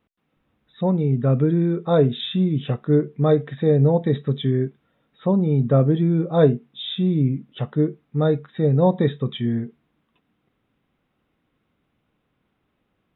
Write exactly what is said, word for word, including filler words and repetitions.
ソニー ダブリューアイシーひゃく マイク性能テスト中。ソニー ダブリューアイシーひゃく マイク性能テスト中。